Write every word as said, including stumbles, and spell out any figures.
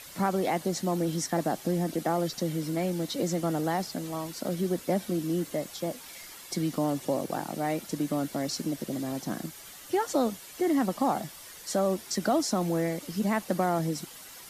probably at this moment he's got about three hundred dollars to his name, which isn't going to last him long. So he would definitely need that check to be going for a while, right? To be going for a significant amount of time. He also didn't have a car. So to go somewhere, he'd have to borrow his